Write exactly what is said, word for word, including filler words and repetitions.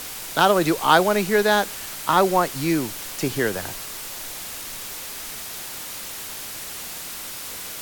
Not only do I want to hear that, I want you to hear that.